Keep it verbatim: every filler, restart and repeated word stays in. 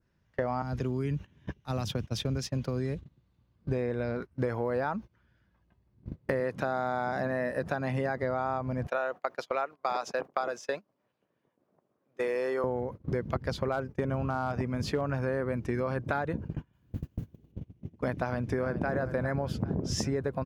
que van a atribuir a la subestación de ciento diez de, de Jovellanos. Esta, esta energía que va a administrar el parque solar va a ser para el C E N. De ello, el parque solar tiene unas dimensiones de veintidós hectáreas. Con estas veintidós hectáreas tenemos siete